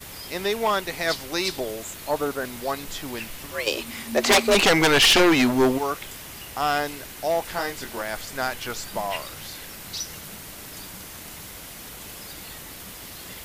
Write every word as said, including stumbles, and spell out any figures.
and they wanted to have labels other than one, two, and three. The technique I'm going to show you will work on all kinds of graphs, not just bars.